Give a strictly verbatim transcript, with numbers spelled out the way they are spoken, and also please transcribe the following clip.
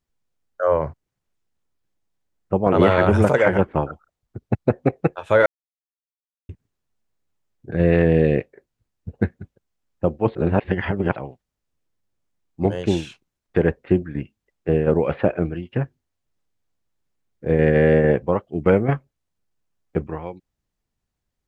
اه. طبعا ايه، انا هجيب لك حاجه هفاجئك صعبه. هفاجئك. آه. طب بص، انا هسألك حاجه الاول. ممكن ماشي. ترتب لي آه رؤساء امريكا؟ آه باراك اوباما، ابراهام